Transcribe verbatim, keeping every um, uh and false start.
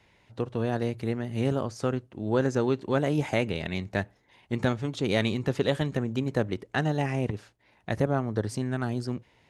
التورته وهي عليها كريمه، هي لا اثرت ولا زودت ولا اي حاجه. يعني انت انت ما فهمتش يعني. انت في الاخر انت مديني تابلت، انا لا عارف اتابع المدرسين اللي انا عايزهم،